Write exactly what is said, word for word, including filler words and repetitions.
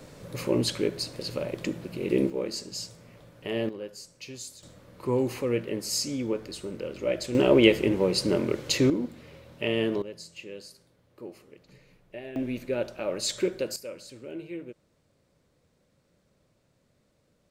perform script, specify duplicate invoices, and let's just go for it and see what this one does, right? So now we have invoice number two, and let's just go for it. And we've got our script that starts to run here. But